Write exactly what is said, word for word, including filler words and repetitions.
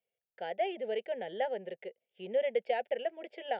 கதை இது வரைக்கும் நல்லா வந்திருக்கு. இன்னும் ரெண்டு சாப்டர்ல முடிச்சிடலாம்.